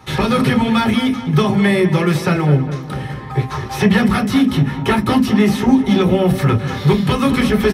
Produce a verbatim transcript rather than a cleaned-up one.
Pendant que mon mari dormait dans le salon. C'est bien pratique, car quand il est sous, il ronfle. Donc pendant que je faisais